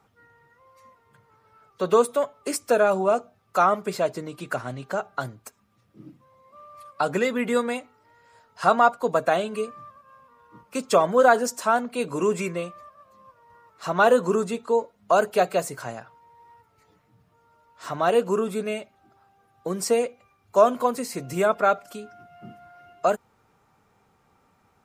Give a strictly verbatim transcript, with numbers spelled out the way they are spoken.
तो दोस्तों, इस तरह हुआ कामपिशाचिनी की कहानी का अंत। अगले वीडियो में हम आपको बताएंगे कि चौमू राजस्थान के गुरुजी ने हमारे गुरुजी को और क्या क्या सिखाया। हमारे गुरुजी ने उनसे कौन कौन सी सिद्धियां प्राप्त की और